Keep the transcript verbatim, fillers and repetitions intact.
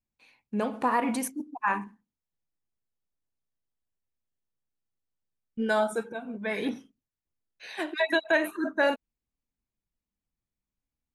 Não paro de escutar. Nossa, também. Mas eu tô escutando.